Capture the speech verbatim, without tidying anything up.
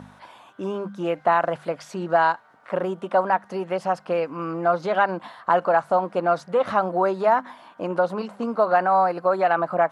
inquieta, reflexiva, crítica, una actriz de esas que nos llegan al corazón, que nos dejan huella. En dos mil cinco ganó el Goya a la mejor actriz.